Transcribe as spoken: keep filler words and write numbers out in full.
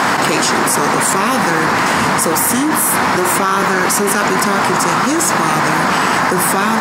So the father, so since the father, since I've been talking to his father, the father